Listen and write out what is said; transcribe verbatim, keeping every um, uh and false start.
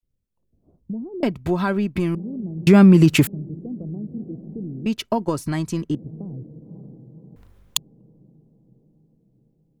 Muhammad Buhari bin rule Nigerian military from December nineteen eighty-three reach August nineteen eighty-five.